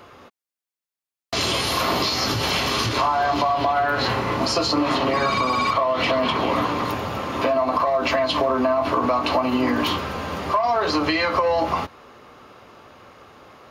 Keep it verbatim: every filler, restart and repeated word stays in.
Hi, I'm Bob Myers, assistant engineer for Crawler Transporter. Been on the Crawler Transporter now for about twenty years. Crawler is a vehicle